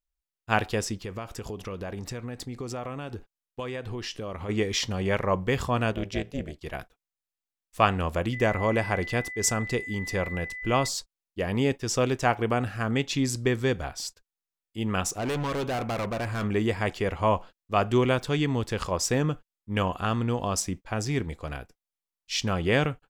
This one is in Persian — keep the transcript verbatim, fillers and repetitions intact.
هر کسی که وقت خود را در اینترنت می‌گذراند باید هشدارهای اشنایر را بخواند و جدی بگیرد. فناوری در حال حرکت به سمت اینترنت پلاس، یعنی اتصال تقریباً همه چیز به وب است. این مسئله ما را در برابر حمله هکرها و دولت‌های متخاصم ناامن و آسیب پذیر می‌کند. شنایر